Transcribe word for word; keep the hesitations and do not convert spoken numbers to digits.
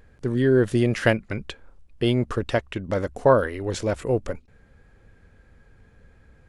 The rear of the entrapment, being protected by the quarry, was left open.